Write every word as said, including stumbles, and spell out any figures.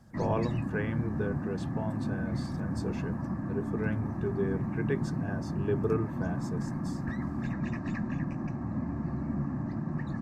column framed that response as censorship, referring to their critics as liberal fascists.